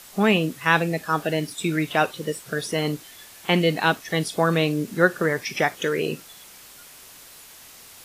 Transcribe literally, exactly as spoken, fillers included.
point, having the confidence to reach out to this person ended up transforming your career trajectory.